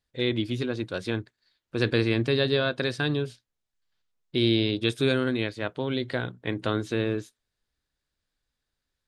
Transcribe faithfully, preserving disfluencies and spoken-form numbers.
eh, difícil la situación. Pues el presidente ya lleva tres años y yo estudio en una universidad pública, entonces